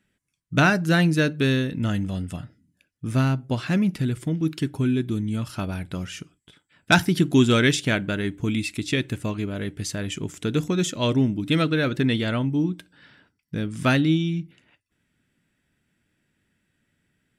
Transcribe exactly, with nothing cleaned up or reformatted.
بعد زنگ زد به نه یک یک و با همین تلفن بود که کل دنیا خبردار شد. وقتی که گزارش کرد برای پلیس که چه اتفاقی برای پسرش افتاده، خودش آروم بود. یه مقداری البته نگران بود، ولی